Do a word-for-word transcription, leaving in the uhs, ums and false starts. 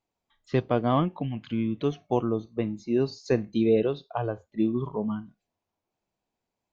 Se pagaban como tributos por los vencidos celtíberos a las tribus romanas.